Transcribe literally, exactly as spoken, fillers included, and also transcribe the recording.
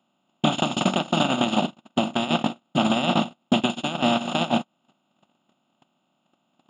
Nous sommes cinq personnes à la maison. Mon père, ma mère, mes deux sœurs et un frère.